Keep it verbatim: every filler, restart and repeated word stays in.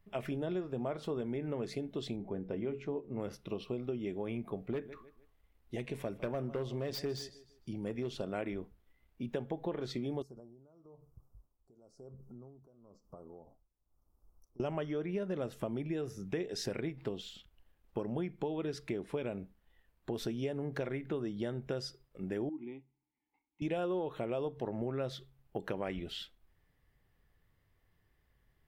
A finales de marzo de mil novecientos cincuenta y ocho, nuestro sueldo llegó incompleto, ya que faltaban dos meses y medio salario, y tampoco recibimos el aguinaldo que la S E P nunca nos pagó. La mayoría de las familias de Cerritos, por muy pobres que fueran, poseían un carrito de llantas de hule, tirado o jalado por mulas o caballos.